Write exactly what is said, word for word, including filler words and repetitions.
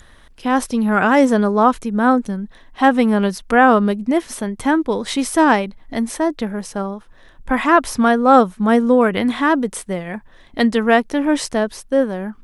Casting her eyes on a lofty mountain, having on its brow a magnificent temple, she sighed, and said to herself, "Perhaps my love, my lord, inhabits there," and directed her steps thither.